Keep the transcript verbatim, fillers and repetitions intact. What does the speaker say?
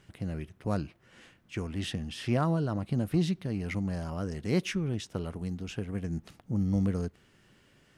máquina virtual. Yo licenciaba la máquina física y eso me daba derechos a instalar Windows Server en un número de